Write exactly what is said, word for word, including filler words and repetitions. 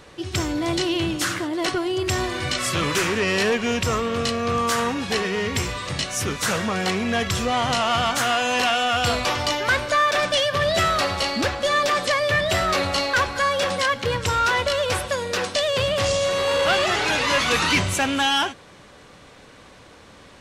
సుడిరేగుతోందే సుఖమైన జ్వాల గిచ్చన్నా